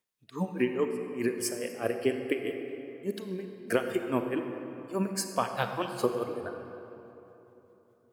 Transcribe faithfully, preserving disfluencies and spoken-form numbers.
ᱫᱷᱩᱢ ᱨᱤᱰᱚᱠᱥ ᱤᱨᱟᱹᱞ ᱥᱟᱭ ᱟᱨᱮ ᱜᱮᱞ ᱯᱮ ᱧᱩᱛᱩᱢ ᱢᱤᱫ ᱜᱨᱟᱯᱷᱤᱠ ᱱᱚᱵᱮᱞ ᱭᱳᱢᱤᱠᱥ ᱯᱟᱦᱴᱟ ᱠᱷᱚᱱ ᱥᱚᱫᱚᱨ ᱞᱮᱱᱟ᱾